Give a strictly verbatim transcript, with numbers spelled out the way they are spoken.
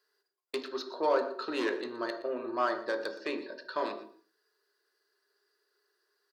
It was quite clear in my own mind that the thing had come.